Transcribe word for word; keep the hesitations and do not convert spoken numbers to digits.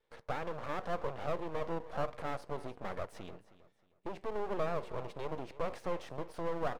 bei einem Hardrock und Heavy Metal Podcast Musikmagazin. Ich bin Uwe Lerch und ich nehme dich Backstage mit zur Rap